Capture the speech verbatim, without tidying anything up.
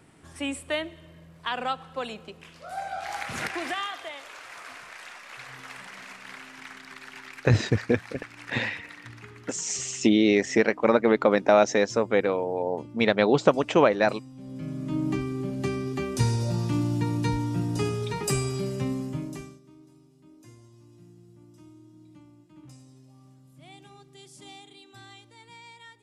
System a rock politic. Scusate. Sí, sí recuerdo que me comentabas eso, pero mira, me gusta mucho bailar.